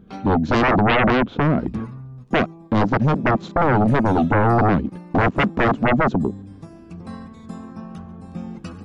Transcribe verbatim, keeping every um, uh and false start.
He examined the road outside, but as it had been snowing heavily during the night, no footprints were visible.